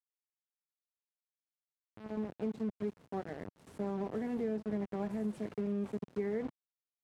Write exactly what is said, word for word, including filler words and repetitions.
Um, inch and three quarters. So what we're going to do is we're going to go ahead and start getting these adhered.